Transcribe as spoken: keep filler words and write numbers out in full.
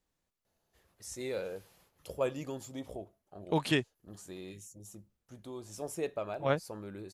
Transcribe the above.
C'est euh, trois ligues en dessous des pros, en gros. Ok, Donc c'est c'est- c'est plutôt, c'est censé être pas mal, ouais. sans me le,